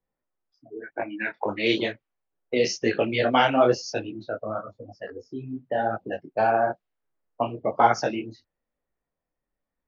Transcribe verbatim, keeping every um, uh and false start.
salir a caminar con ella. Este, con mi hermano a veces salimos a tomarnos una cervecita, a platicar. Con mi papá salimos